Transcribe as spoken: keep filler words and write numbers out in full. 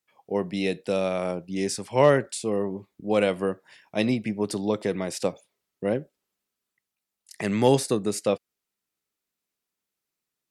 or be it uh, the Ace of Hearts or whatever. I need people to look at my stuff, right? And most of the stuff